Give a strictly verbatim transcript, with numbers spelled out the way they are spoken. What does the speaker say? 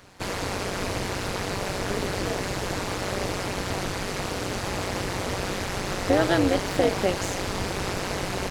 Höre mit Filmfix.